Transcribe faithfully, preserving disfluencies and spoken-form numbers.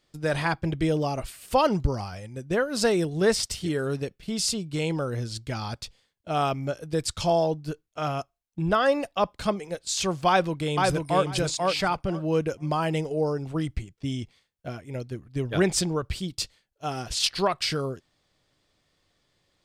that happen to be a lot of fun, Brian. There is a list here that P C Gamer has got um, that's called uh, nine upcoming survival games survival that games aren't just aren't chopping wood, mining ore, and repeat. The uh, you know the the yep. rinse and repeat uh, structure.